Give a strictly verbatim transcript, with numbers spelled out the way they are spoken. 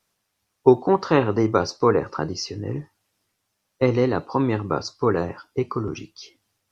Au contraire des bases polaires traditionnelles, elle est la première base polaire écologique.